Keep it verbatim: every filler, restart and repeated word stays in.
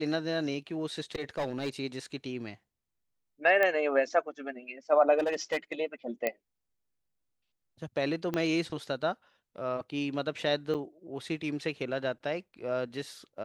लेना देना नहीं कि वो उस स्टेट का होना ही चाहिए जिसकी टीम है। नहीं नहीं नहीं वैसा कुछ भी नहीं है, सब अलग अलग स्टेट के लिए भी खेलते हैं। अच्छा, पहले तो मैं यही सोचता था अ, कि मतलब शायद उसी टीम से खेला जाता है अ, जिस